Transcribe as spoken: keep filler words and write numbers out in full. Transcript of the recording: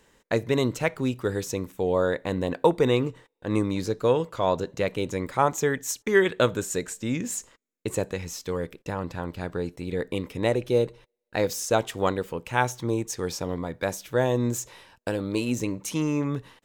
I've been in Tech Week rehearsing for, and then opening, a new musical called Decades in Concert, Spirit of the sixties. It's at the historic Downtown Cabaret Theater in Connecticut. I have such wonderful castmates who are some of my best friends, an amazing team,